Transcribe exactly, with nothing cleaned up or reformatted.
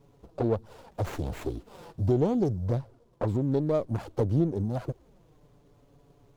القوة السياسية. دلالة ده اظن اننا محتاجين ان احنا